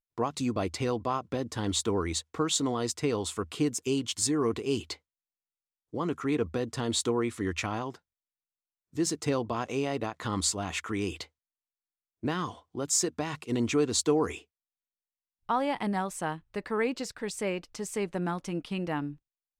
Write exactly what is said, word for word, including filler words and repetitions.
Brought to you by Talebot Bedtime Stories, personalized tales for kids aged zero to eight. Want to create a bedtime story for your child? Visit talebot A I dot com slash create. Now, let's sit back and enjoy the story. Alia and Elsa, the Courageous Crusade to Save the Melting Kingdom.